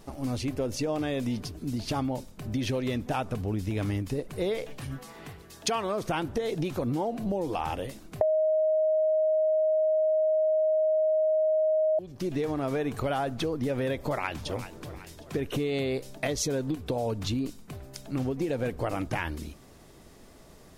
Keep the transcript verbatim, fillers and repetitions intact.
una situazione diciamo disorientata politicamente, e ciò nonostante dico non mollare. Tutti devono avere il coraggio di avere coraggio, perché essere adulto oggi non vuol dire avere quaranta anni.